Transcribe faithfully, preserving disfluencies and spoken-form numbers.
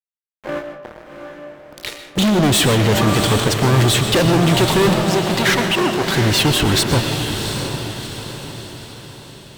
Bienvenue sur L F M quatre-vingt-treize point un, je suis Cadman du quatre-vingts, vous écoutez Champion, votre émission sur le sport.